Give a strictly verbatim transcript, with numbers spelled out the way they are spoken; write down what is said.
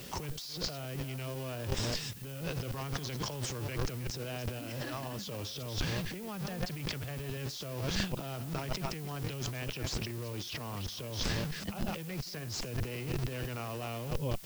quips, uh, you know, uh, the, the Broncos and Colts were victim to that uh, also. So they want that to be competitive. So um, I think they want those matchups to be really strong. So uh, it makes sense that they, they're going to allow